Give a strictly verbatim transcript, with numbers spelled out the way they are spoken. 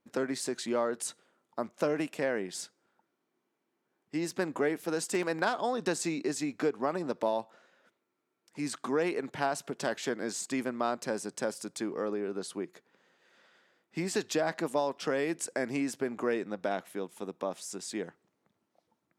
thirty-six yards on thirty carries. He's been great for this team, and not only does he is he good running the ball, he's great in pass protection, as Steven Montez attested to earlier this week. He's a jack of all trades, and he's been great in the backfield for the Buffs this year.